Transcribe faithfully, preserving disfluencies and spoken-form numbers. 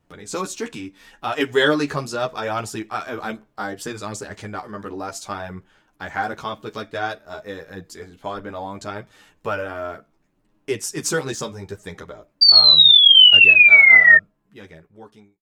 So it's tricky. Uh, it rarely comes up. I honestly, I, I, I say this honestly, I cannot remember the last time I had a conflict like that. Uh, it, it, it's probably been a long time, but uh, it's it's certainly something to think about. Um, again, uh, uh, again, working.